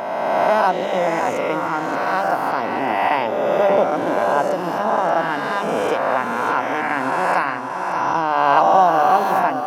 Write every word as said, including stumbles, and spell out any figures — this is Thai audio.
ภาพนี้อาจจะเป็นความสดใสแต่อาจจะมีแค่ประมาณห้าถึงเจ็ดวันครับในการกางแล้วก็เราต้องมีการ